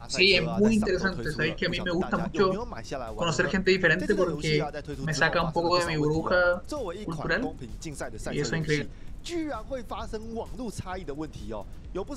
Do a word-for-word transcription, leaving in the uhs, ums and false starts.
Sí, es muy interesante. Sabéis que a mí me gusta mucho conocer gente diferente porque me saca un poco de mi burbuja cultural y eso es increíble.